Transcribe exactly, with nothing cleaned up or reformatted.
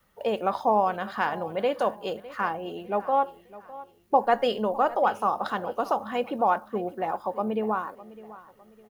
เอกละครน่ะค่ะ หนูไม่ได้จบเอกไทย แล้วก็ปกติหนูก็ตรวจสอบอะค่ะ หนูก็ส่งให้พี่บอส approve แล้ว เขาก็ไม่ได้ว่าอะไร